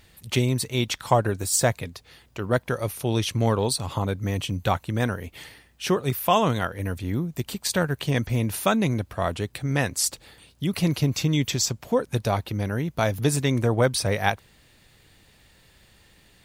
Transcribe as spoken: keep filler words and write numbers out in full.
James H. Carter the Second, director of Foolish Mortals, a Haunted Mansion documentary. Shortly following our interview, the Kickstarter campaign funding the project commenced. You can continue to support the documentary by visiting their website at